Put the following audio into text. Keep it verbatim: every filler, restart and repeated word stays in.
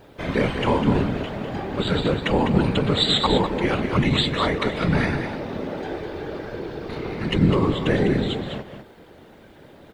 Their torment was as the torment of a scorpion when he striketh a man. And in those days,